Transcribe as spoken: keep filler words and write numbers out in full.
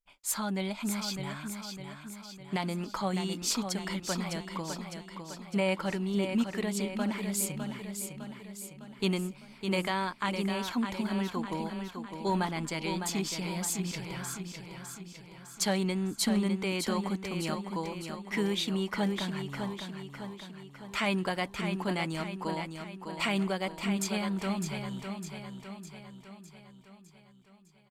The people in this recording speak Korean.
선을 행하시나. 나는 거의 실족할 뻔하였고 내 걸음이 미끄러질 뻔하였으니 이는 내가 악인의 형통함을 보고 오만한 자를 질시하였음이로다. 저희는 죽는 때에도 고통이 없고 그 힘이 건강하며 타인과 같은 고난이 없고 타인과 같은 재앙도 없나니